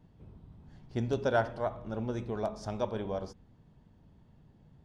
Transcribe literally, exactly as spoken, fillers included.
Hindutva Rashtra നിർമ്മിതിക്കുള്ള Sangh Parivar